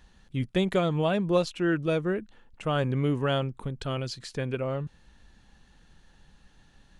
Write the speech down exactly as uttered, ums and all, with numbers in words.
"You think I'm lying?" blustered Leverett, trying to move round Quintana's extended arm.